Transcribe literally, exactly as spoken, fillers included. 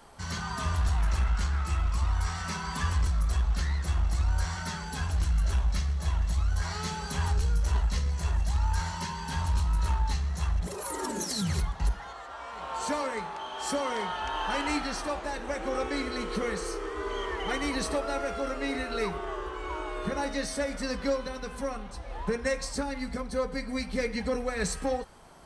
Sorry, sorry. I need to stop that record immediately, Chris. I need to stop that record immediately. Can I just say to the girl down the front, the next time you come to a big weekend, you've got to wear a sport.